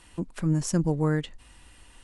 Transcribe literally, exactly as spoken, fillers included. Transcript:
from the simple word